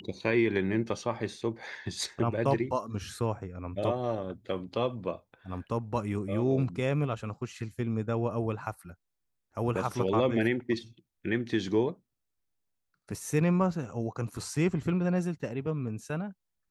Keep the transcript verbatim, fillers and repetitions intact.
تخيل ان انت صاحي الصبح انا بدري. مطبق مش صاحي، انا مطبق. اه انت مطبق. انا مطبق يو- يوم اه كامل عشان اخش الفيلم ده، واول حفلة، اول بس حفلة والله اتعرضت ما فيه. نمتش ما نمتش جوه. في السينما، هو كان في الصيف، الفيلم ده نازل تقريبا من سنة.